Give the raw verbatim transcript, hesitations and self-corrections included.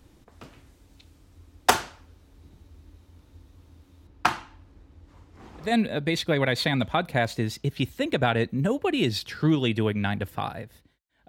Then uh, basically what I say on the podcast is, if you think about it, nobody is truly doing nine to five.